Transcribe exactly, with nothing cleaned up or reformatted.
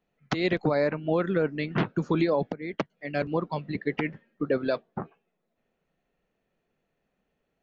They require more learning to fully operate and are more complicated to develop.